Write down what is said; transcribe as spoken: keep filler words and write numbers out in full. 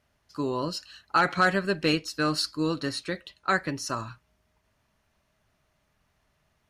Schools are part of the Batesville School District, Arkansas.